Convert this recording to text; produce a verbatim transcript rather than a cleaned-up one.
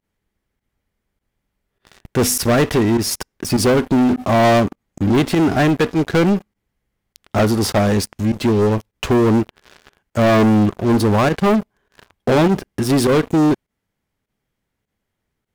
Das zweite ist, Sie sollten äh, Medien einbetten können, also das heißt Video, Ton ähm, und so weiter. Und Sie sollten